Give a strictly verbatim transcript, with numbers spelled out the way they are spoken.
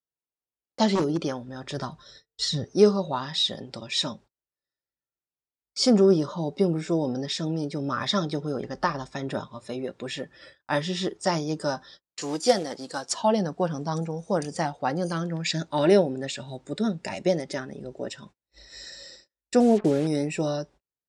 但是有一点我们要知道，是耶和华使人得胜。信主以后，并不是说我们的生命就马上就会有一个大的翻转和飞跃，不是，而是是在一个逐渐的一个操练的过程当中，或者是在环境当中神熬炼我们的时候不断改变的这样的一个过程。中国古人云说，